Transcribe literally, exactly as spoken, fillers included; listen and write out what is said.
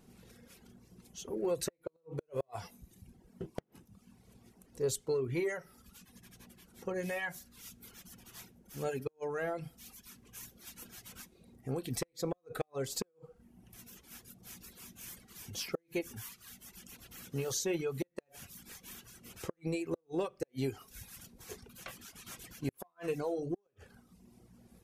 So we'll take a little bit of uh, this blue here, put in there, let it go around. And we can take some other colors too and streak it. And you'll see, you'll get that pretty neat little look that you you find in old wood.